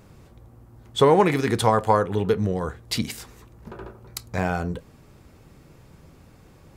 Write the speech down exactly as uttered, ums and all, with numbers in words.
So I want to give the guitar part a little bit more teeth. And